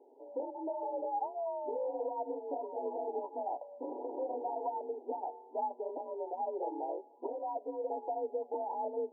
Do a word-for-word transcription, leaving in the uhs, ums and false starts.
Rock and roll and hate 'em, man. When I do that, soldier boy, I